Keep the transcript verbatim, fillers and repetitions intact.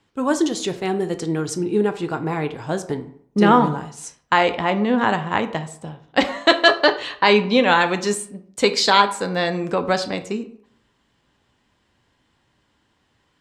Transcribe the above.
But it wasn't just your family that didn't notice. I mean, even after you got married, your husband didn't no, realize. I, I knew how to hide that stuff. I, you know, I would just take shots and then go brush my teeth.